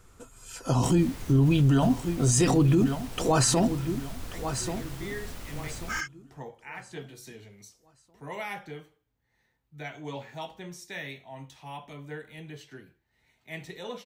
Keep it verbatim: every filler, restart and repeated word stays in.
Rue Louis Blanc, zéro deux, trois cents, trois cents. Proactive decisions, proactive, that will help them stay on top of their industry. And to illustrate